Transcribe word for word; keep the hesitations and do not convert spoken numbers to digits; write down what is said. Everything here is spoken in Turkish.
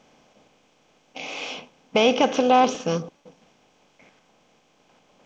Belki hatırlarsın.